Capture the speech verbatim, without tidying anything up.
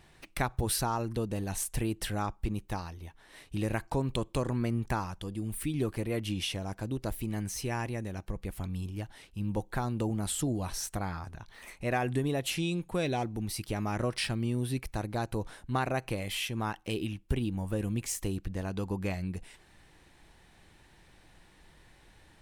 caposaldo della street rap in Italia, il racconto tormentato di un figlio che reagisce alla caduta finanziaria della propria famiglia imboccando una sua strada. Era il duemilacinque, l'album si chiama Roccia Music, targato Marrakesh, ma è il primo vero mixtape della Dogo Gang.